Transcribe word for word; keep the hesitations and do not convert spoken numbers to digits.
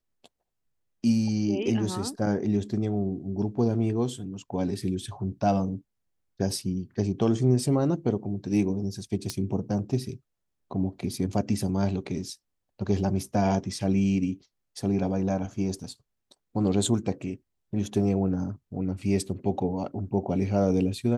y Ok, ellos, ajá. está, ellos tenían un, un grupo de amigos en los cuales ellos se juntaban casi, casi todos los fines de semana, pero como te digo, en esas fechas importantes, eh, como que se enfatiza más lo que es, lo que es la amistad y salir y salir a bailar a fiestas. Bueno, resulta que ellos tenían una, una fiesta un poco, un poco alejada de la ciudad